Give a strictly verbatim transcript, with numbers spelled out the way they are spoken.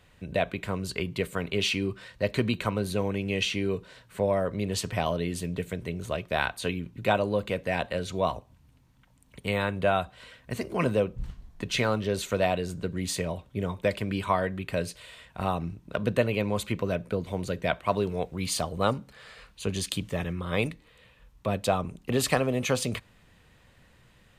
That becomes a different issue. That could become a zoning issue for municipalities and different things like that. So you've got to look at that as well. And uh, I think one of the the challenges for that is the resale. You know, that can be hard because, um, but then again, most people that build homes like that probably won't resell them. So just keep that in mind. But um, it is kind of an interesting